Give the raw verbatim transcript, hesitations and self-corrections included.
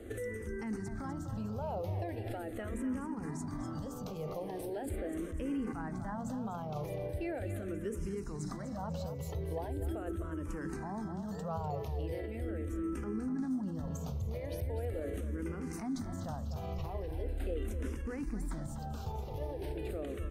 and is priced below thirty-five thousand dollars. This vehicle has less than eighty-five thousand miles. Here are some of this vehicle's great options: blind spot monitor, all-wheel drive, heated mirrors, aluminum wheels, rear spoiler, remote engine start, power liftgate, brake assist, stability control,